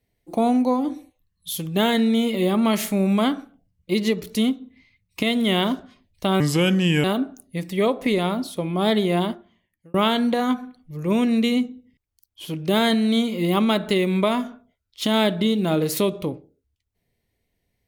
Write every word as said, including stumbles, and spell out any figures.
Kongo, Sudaani ey'amashuuma, Egypt, Kenya, Tanzania, Ethiopia, Somalia, Rwanda, Burundi, Sudaani ey'amatemba, Chad na Lesotho.